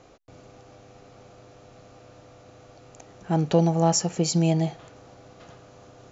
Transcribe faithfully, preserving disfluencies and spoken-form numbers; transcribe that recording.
антон власов измены